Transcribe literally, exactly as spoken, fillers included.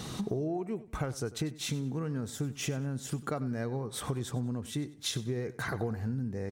오육팔사 제 친구는요 술 취하면 술값 내고 소리 소문 없이 집에 가곤 했는데